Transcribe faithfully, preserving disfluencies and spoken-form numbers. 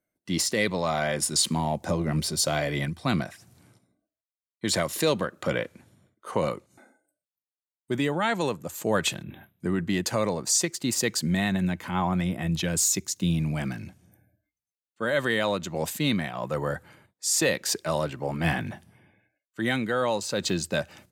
destabilize the small pilgrim society in Plymouth. Here's how Filbert put it, quote, "With the arrival of the Fortune, there would be a total of sixty-six men in the colony and just sixteen women. For every eligible female, there were six eligible men. For young girls such as the